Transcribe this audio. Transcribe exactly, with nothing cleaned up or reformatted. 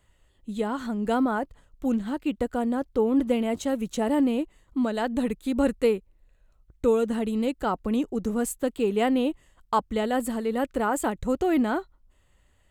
या हंगामात पुन्हा कीटकांना तोंड देण्याच्या विचाराने मला धडकी भरते. टोळधाडीने कापणी उद्ध्वस्त केल्याने आपल्याला झालेला त्रास आठवतोय ना?